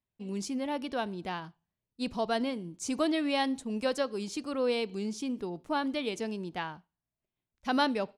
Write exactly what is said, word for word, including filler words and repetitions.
문신을 하기도 합니다. 이 법안은 직원을 위한 종교적 의식으로의 문신도 포함될 예정입니다. 다만 몇